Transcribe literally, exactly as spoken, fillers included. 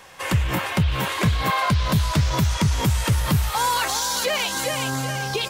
Oh shit! Get